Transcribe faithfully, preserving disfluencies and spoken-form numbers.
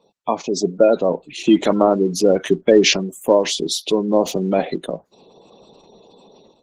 After the battle, he commanded the occupation forces to northern Mexico.